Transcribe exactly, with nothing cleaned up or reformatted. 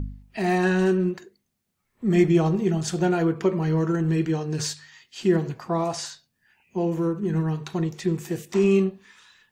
and maybe on, you know, so then I would put my order in maybe on this here on the cross over, you know, around twenty-two fifteen.